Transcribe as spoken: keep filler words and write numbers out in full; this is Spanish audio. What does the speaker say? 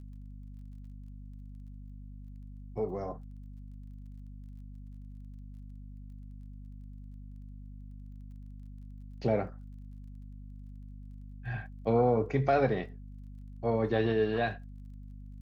Oh, wow. Claro. Oh, qué padre. Oh, ya, ya, ya, ya.